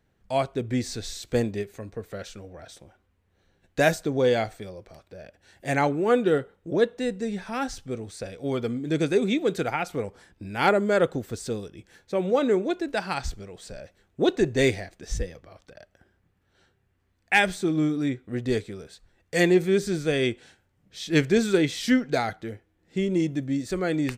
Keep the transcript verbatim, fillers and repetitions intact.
ought to be suspended from professional wrestling. That's the way I feel about that. And I wonder, what did the hospital say? Or the because they, he went to the hospital, not a medical facility. So I'm wondering, what did the hospital say? What did they have to say about that? Absolutely ridiculous. And if this is a if this is a shoot doctor, he need to be somebody needs